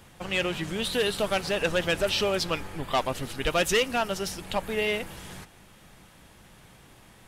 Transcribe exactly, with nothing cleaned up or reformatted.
Hier durch die Wüste ist doch ganz nett. Also ich meine, Sandsturm ist man nur gerade mal fünf Meter weit sehen kann. Das ist eine Top-Idee.